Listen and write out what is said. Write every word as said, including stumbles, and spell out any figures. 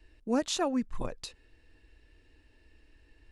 What shall we put?